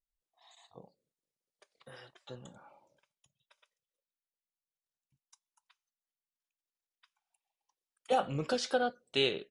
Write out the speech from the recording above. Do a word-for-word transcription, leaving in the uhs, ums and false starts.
そう。えー、っとね。いや、昔からあって、